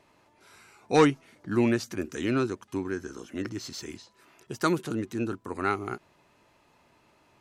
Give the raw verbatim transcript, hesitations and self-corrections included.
Hoy, lunes treinta y uno de octubre de dos mil dieciséis, estamos transmitiendo el programa